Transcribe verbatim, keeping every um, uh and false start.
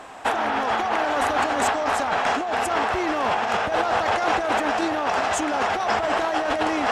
Come nella stagione scorsa, lo zampino dell'attaccante argentino sulla Coppa Italia dell'Inter.